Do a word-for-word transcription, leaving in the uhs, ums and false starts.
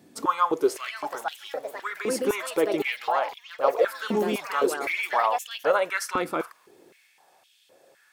what's going on with this like open? We're basically expecting a delay. Now, if the movie does really well, then I guess like five